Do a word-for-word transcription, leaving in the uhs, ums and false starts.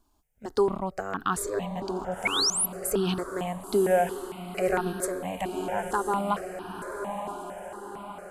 Me turrutaan asioihin, me turrutaan siihen, että meidän työ ei ravitse meitä millään tavalla.